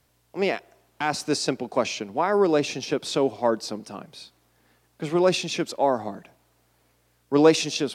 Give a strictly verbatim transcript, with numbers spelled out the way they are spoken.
Let me ask this simple question. Why are relationships so hard sometimes? Because relationships are hard. Relationships